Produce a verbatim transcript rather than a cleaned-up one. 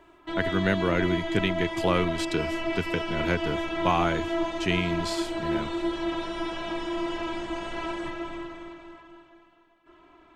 I could remember I couldn't even get clothes to, to fit me. I had to buy jeans, you know.